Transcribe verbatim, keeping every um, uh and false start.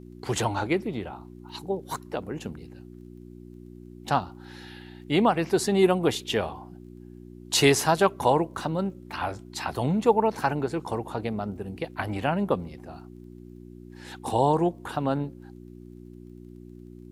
부정하게 되리라 하고 확답을 줍니다. 자, 이 말의 뜻은 이런 것이죠. 제사적 거룩함은 다 자동적으로 다른 것을 거룩하게 만드는 게 아니라는 겁니다. 거룩함은